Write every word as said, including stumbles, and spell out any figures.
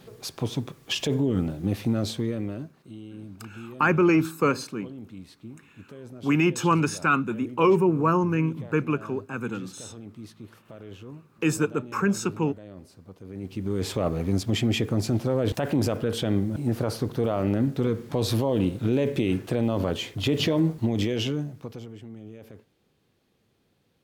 W sposób szczególny my finansujemy i I believe, firstly, we need to understand that the overwhelming biblical evidence is that the principle... Bo te wyniki były słabe, więc musimy się koncentrować takim zapleczem infrastrukturalnym, który pozwoli lepiej trenować dzieciom, młodzieży, po to, żebyśmy mieli efekt.